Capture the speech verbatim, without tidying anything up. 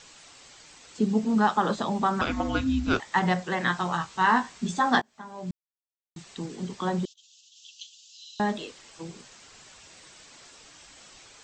Sibuk nggak? Kalau seumpama emang lagi nggak ada plan atau apa, bisa nggak kita ngobrol gitu untuk kelanjutan gitu.